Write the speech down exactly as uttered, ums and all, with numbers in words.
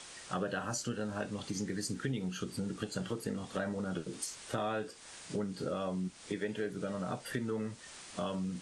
Aber da hast du dann halt noch diesen gewissen Kündigungsschutz. Und du kriegst dann trotzdem noch drei Monate bezahlt und ähm, eventuell sogar noch eine Abfindung. Ähm,